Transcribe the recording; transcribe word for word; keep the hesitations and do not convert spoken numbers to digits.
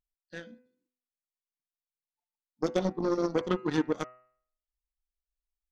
É, botar no, botar no currículo.